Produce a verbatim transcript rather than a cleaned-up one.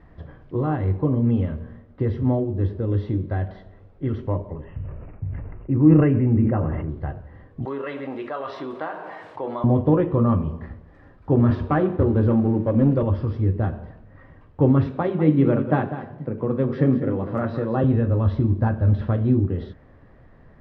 l'economia que es mou des de les ciutats i els pobles. I vull reivindicar la ciutat. Vull reivindicar la ciutat com a motor econòmic, com a espai pel desenvolupament de la societat, com a espai de llibertat. Recordeu sempre la frase «l'aire de la ciutat ens fa lliures».